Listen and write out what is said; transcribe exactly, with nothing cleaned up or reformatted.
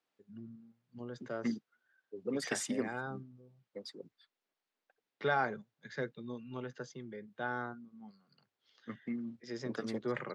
no, no lo estás no exagerando. Claro, exacto, no, no lo estás inventando, no, no, no. Uh-huh. Ese sentimiento es